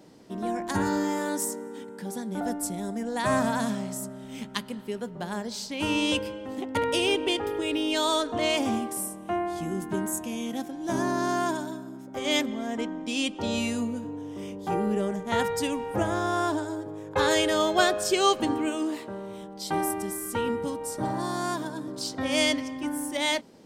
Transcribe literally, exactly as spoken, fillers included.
In your eyes, cause I never tell me lies. I can feel the body shake, and in between your legs, you've been scared of love and what it did to you. You don't have to run, I know what you've been through. Just a simple touch and it can set